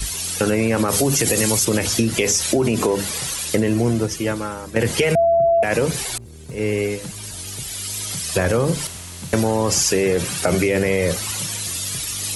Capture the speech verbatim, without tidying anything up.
En el idioma mapuche tenemos un ají que es único en el mundo, se llama merquén, claro. Eh, claro. Tenemos eh, también... Eh,